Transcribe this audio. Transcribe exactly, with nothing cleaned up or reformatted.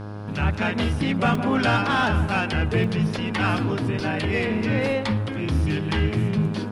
Nakanisi bambula asa na bebisi na kozela ye.